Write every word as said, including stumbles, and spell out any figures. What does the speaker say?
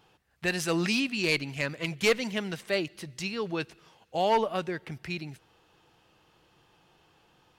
that is alleviating him and giving him the faith to deal with all other competing.